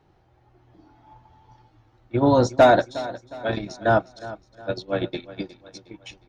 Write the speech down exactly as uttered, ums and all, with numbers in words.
He was that, but he's not. That's why they give him a speech.